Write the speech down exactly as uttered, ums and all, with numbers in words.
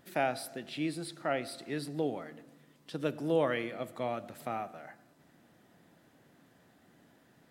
confess that Jesus Christ is Lord, to the glory of God the Father.